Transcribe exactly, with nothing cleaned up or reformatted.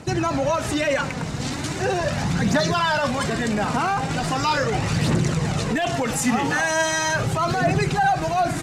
Tebina mo fiye ya. Jaiba ara mo jadenna. Ha? Na solaro. Ne polisi ne. Eh, fama ibi kala mo